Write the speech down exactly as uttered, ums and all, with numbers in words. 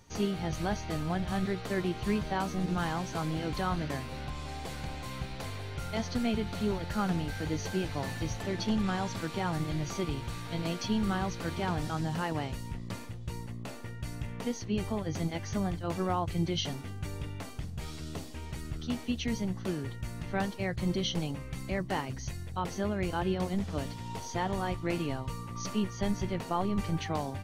C has less than one hundred thirty-three thousand miles on the odometer. Estimated fuel economy for this vehicle is thirteen miles per gallon in the city, and eighteen miles per gallon on the highway. This vehicle is in excellent overall condition. Key features include front air conditioning, airbags, auxiliary audio input, satellite radio, speed-sensitive volume control,